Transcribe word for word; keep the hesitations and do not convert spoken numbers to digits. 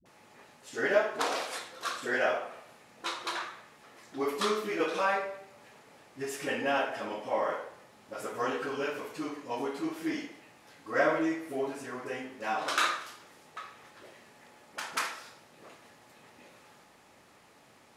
Straight up, straight out. With two feet of pipe, this cannot come apart. That's a vertical lift of two, over two feet. Gravity forces everything down.